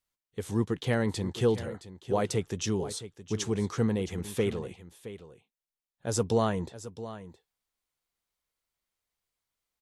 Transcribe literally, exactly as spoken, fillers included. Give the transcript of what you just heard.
If Rupert Carrington killed her, why take the jewels, which would incriminate him fatally? As a blind,